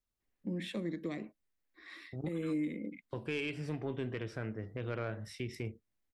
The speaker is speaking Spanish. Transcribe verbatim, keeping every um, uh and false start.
un yo virtual. Bueno, Eh, ok, ese es un punto interesante, es verdad, sí, sí.